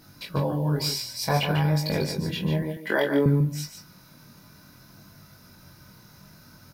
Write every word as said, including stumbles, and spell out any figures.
Troll satirized as missionary dragoons.